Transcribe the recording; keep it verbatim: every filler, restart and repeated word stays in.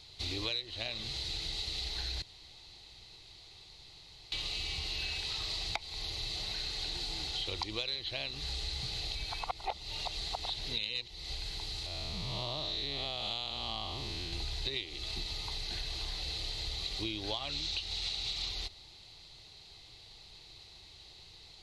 liberation. So liberation is uh, see, we want